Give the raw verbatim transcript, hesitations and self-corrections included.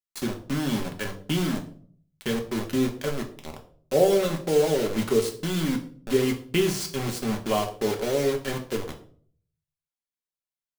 to be and He can forgive everything. All and for all, because He gave His innocent blood for all and everything.